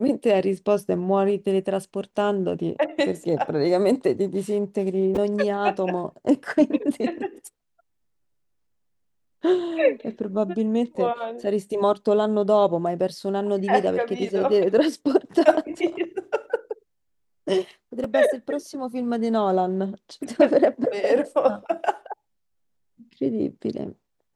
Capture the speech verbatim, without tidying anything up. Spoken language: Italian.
Mentre la risposta è muori teletrasportandoti, perché Esatto. praticamente ti disintegri in ogni atomo e quindi e probabilmente Buono. saresti morto l'anno dopo, ma hai perso un anno di Eh, vita perché ti sei capito? teletrasportato. Capito? Potrebbe essere il prossimo film di Nolan, ci dovrebbe Vero. essere. Incredibile.